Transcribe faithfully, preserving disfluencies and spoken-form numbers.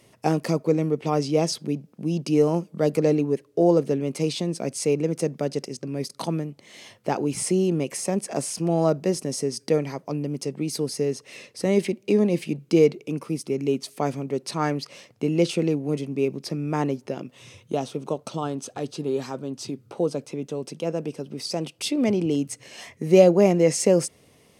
Um, Kerguelen replies, yes, we, we deal regularly with all of the limitations. I'd say limited budget is the most common that we see. Makes sense as smaller businesses don't have unlimited resources. So if you, even if you did increase their leads five hundred times, they literally wouldn't be able to manage them. Yes, we've got clients actually having to pause activity altogether because we've sent too many leads their way and their sales